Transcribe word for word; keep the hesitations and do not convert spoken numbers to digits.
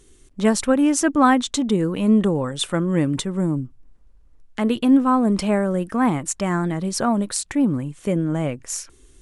just what he is obliged to do indoors from room to room, and he involuntarily glanced down at his own extremely thin legs.